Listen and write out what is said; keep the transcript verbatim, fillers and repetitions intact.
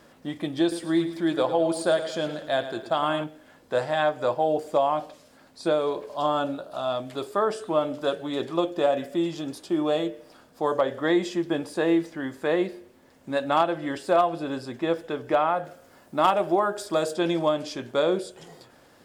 You can just read through the whole section at the time to have the whole thought. So on um, the first one that we had looked at, Ephesians two eight, for by grace you've been saved through faith, and that not of yourselves, it is a gift of God, not of works, lest anyone should boast.